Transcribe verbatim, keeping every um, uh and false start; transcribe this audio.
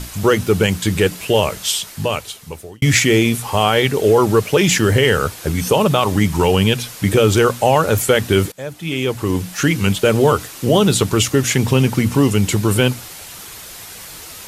Break the bank to get plugs. But before you shave, hide, or replace your hair, have you thought about regrowing it? Because there are effective F D A-approved treatments that work. One is a prescription clinically proven to prevent